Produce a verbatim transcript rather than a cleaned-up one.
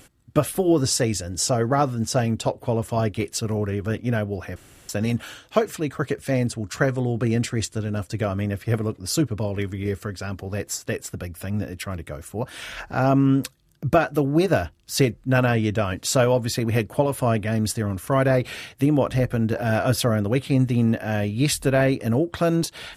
before the season. So rather than saying top qualifier gets it or whatever, you know, we'll have. And then hopefully cricket fans will travel or be interested enough to go. I mean, if you have a look at the Super Bowl every year, for example, that's that's the big thing that they're trying to go for. Um, but the weather said, no, no, you don't. So obviously we had qualifier games there on Friday. Then what happened, uh, oh, sorry, on the weekend, then uh, yesterday in Auckland,